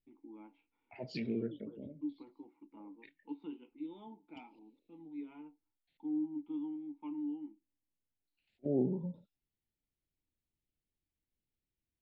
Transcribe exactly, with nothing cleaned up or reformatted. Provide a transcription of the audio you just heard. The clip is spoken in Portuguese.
cinco lugares. cinco lugares super, super confortável. Ou seja, ele é um carro familiar com o motor de um Fórmula um. Uh.